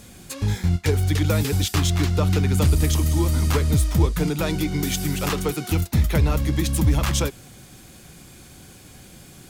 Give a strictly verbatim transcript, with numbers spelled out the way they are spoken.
Heftige Line hätte ich nicht gedacht, deine gesamte Textstruktur Wackness pur, keine Line gegen mich, die mich ansatzweise trifft. Keiner hat Gewicht, so wie Handscheiben.